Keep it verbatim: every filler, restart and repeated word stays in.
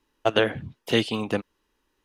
Rather, taking them